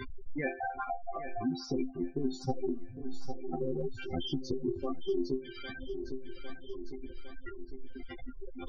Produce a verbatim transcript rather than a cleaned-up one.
Yeah, yeah, I'm safe with this, safe with this, safe with this, I should take this, I should take this, I should take this, I should take this, I should take this.